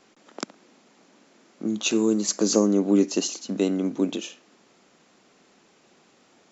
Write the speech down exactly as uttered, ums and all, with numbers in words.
ничего не сказал не будет если тебя не будешь